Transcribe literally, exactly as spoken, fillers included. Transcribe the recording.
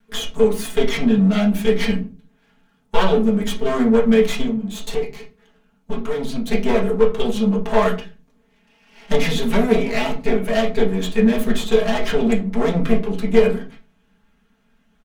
both fiction and nonfiction, all of them exploring what makes humans tick, what brings them together, what pulls them apart. And she's a very active activist in efforts to actually bring people together.